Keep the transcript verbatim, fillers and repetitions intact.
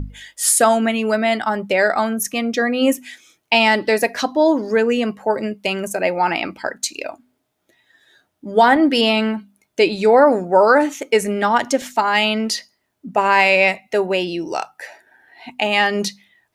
so many women on their own skin journeys. And there's a couple really important things that I want to impart to you. One being that your worth is not defined by the way you look. And